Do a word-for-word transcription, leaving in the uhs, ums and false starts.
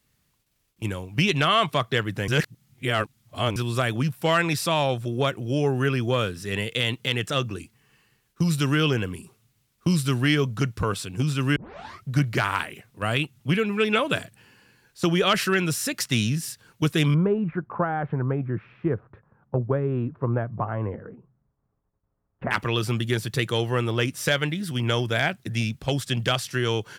You know, Vietnam fucked everything. Yeah, it was like we finally saw what war really was, and it, and and it's ugly. Who's the real enemy? Who's the real good person? Who's the real good guy, right? We don't really know that. So we usher in the sixties with a major crash and a major shift away from that binary. Capitalism begins to take over in the late seventies. We know that. The post-industrial